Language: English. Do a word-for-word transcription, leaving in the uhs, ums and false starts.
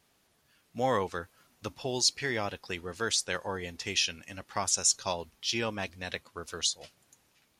Moreover, the poles periodically reverse their orientation in a process called geomagnetic reversal.